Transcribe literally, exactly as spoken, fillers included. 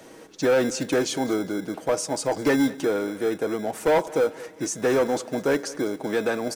je dirais, une situation de, de, de croissance organique euh, véritablement forte. Et c'est d'ailleurs dans ce contexte qu'on vient d'annoncer